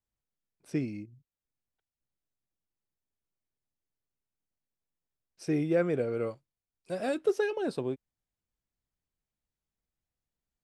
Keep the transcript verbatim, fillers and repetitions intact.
Sí, sí, ya mira, pero... eh, Entonces hagamos eso, pues.